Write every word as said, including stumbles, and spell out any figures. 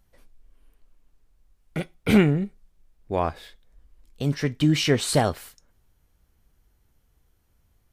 What? Introduce yourself.